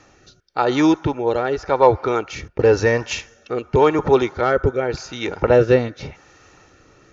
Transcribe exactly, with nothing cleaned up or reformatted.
Ailton Moraes Cavalcante. Presente. Antônio Policarpo Garcia. Presente.